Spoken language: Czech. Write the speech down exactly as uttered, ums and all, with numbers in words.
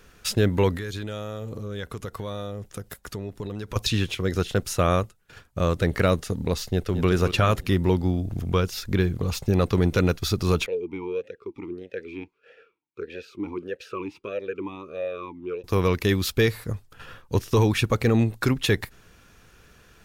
Vlastně blogeřina jako taková, tak k tomu podle mě patří, že člověk začne psát. Tenkrát vlastně to byly začátky blogů vůbec, kdy vlastně na tom internetu se to začalo objevovat jako první, takže, takže jsme hodně psali s pár lidma a mělo to velký úspěch. Od toho už je pak jenom krůček.